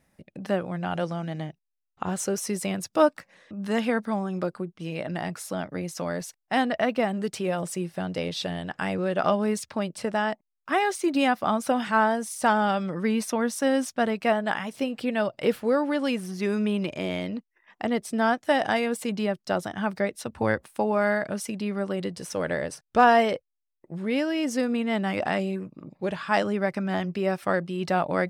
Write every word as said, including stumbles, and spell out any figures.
that we're not alone in it. Also, Suzanne's book, the hair pulling book, would be an excellent resource. And again, the T L C Foundation, I would always point to that. I O C D F also has some resources, but again, I think, you know, if we're really zooming in, and it's not that I O C D F doesn't have great support for O C D-related disorders, but really zooming in, I, I would highly recommend B F R B dot org.